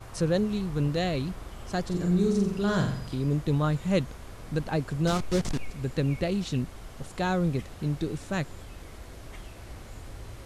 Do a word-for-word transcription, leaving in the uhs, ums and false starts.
Suddenly one day, such an amusing plan came into my head that I could not resist the temptation of carrying it into effect.